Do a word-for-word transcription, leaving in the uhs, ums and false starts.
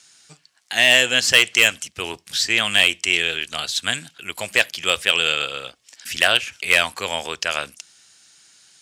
Eh ben, ça a été un petit peu repoussé. On a été euh, dans la semaine. Le compère qui doit faire le filage est encore en retard.